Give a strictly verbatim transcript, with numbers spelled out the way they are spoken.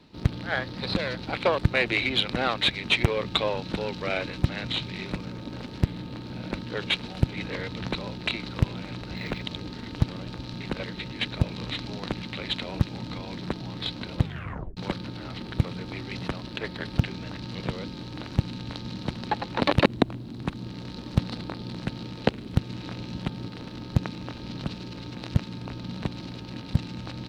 All right, yes, sir. I thought maybe he's announcing it. You ought to call Fulbright in Mansfield. And, uh, Dirksen won't be there, but call Kiko and Hickenlooper. Right. Be better if you just call those four and just placed all four calls at once and tell them what an announcement, because they'll be reading on the ticker in two minutes. We'll do it.